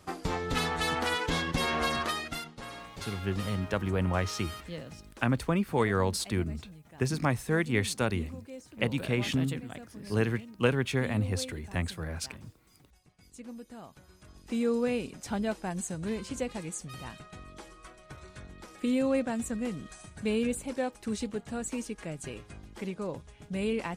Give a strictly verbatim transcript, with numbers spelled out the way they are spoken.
Sort of in, in W N Y C. Yes. I'm a twenty-four-year-old student. This is my third year studying education, liter- literature, and history. Thanks for asking. 지금부터 브이오에이 저녁 방송을 시작하겠습니다. 브이오에이 방송은 매일 새벽 두 시부터 세 시까지 그리고 매일 아침